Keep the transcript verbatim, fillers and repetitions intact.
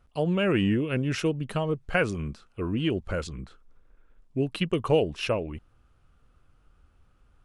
I'll marry you and you shall become a peasant, a real peasant. We'll keep a colt, shall we?